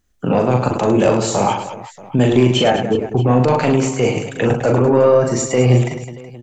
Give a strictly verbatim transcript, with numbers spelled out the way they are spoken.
الموضوع كان طويل أوي الصراحة، مليت يعني، والموضوع كان يستاهل، التجربة تستاهل.